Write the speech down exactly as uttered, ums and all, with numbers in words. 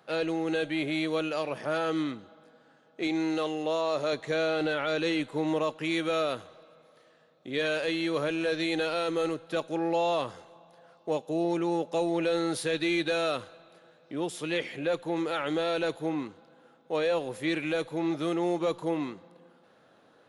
تسألون به والأرحام إن الله كان عليكم رقيبا يا أيها الذين آمنوا اتقوا الله وقولوا قولا سديدا يصلح لكم أعمالكم ويغفر لكم ذنوبكم